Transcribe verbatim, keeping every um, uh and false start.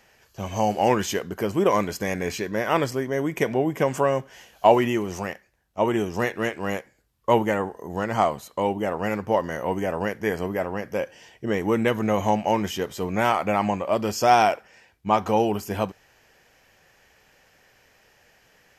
to home ownership because we don't understand that shit, man. Honestly, man, we came, where we come from, all we did was rent. All we did was rent, rent, rent. Oh, we got to rent a house. Oh, we got to rent an apartment. Oh, we got to rent this. Oh, we got to rent that. You mean, we'll never know home ownership. So now that I'm on the other side, my goal is to help